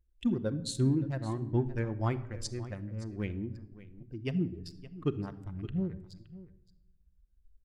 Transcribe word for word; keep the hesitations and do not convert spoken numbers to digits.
Two of them soon had on both their white dresses and their wings, but the youngest could not find hers.